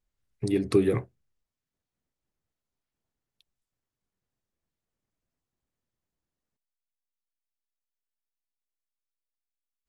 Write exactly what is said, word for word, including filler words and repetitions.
¿Y el tuyo?